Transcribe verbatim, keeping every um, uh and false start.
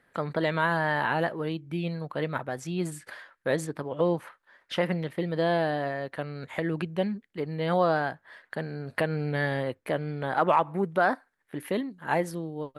كان طالع معاه علاء ولي الدين وكريم عبد العزيز وعزت ابو عوف. شايف ان الفيلم ده كان حلو جدا، لان هو كان كان كان ابو عبود بقى في الفيلم عايزه